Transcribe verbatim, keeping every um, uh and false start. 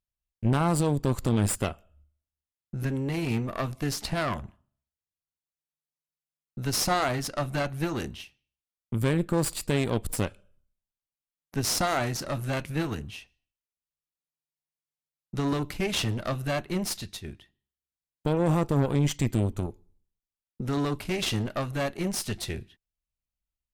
Názov tohto mesta. The name of this town. The size of that village. Veľkosť tej obce. The size of that village. The location of that institute. Poloha toho inštitútu. The location of that institute.